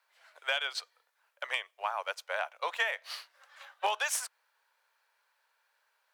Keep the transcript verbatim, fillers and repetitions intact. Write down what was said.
That is, I mean, wow, that's bad. Okay. Well, this is